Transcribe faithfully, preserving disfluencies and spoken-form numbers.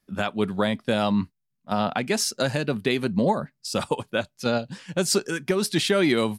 that would rank them, uh, I guess, ahead of David Moore. So that uh, that's, it goes to show you of